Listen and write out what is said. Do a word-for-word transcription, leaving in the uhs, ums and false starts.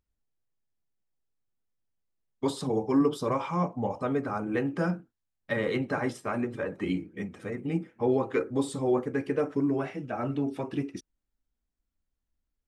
بص، هو كله بصراحة معتمد على اللي انت آه انت عايز تتعلم في قد ايه، انت فاهمني. هو ك... بص، هو كده كده كل واحد عنده فترة